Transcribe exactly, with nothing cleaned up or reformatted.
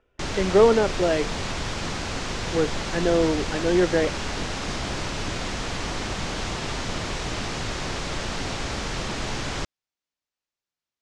And growing up, like, was I know I know you're very.